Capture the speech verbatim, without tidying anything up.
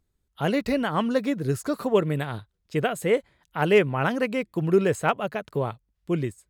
ᱟᱞᱮ ᱴᱷᱮᱱ ᱟᱢ ᱞᱟᱹᱜᱤᱫ ᱨᱟᱹᱥᱠᱟᱹ ᱠᱷᱚᱵᱚᱨ ᱢᱮᱱᱟᱜᱼᱟ ᱪᱮᱫᱟᱜ ᱥᱮ ᱟᱞᱮ ᱢᱟᱲᱟᱝ ᱨᱮᱜᱮ ᱠᱩᱢᱲᱩ ᱞᱮ ᱥᱟᱵ ᱟᱠᱟᱫ ᱠᱚᱣᱟ ᱾ (ᱯᱩᱞᱤᱥ)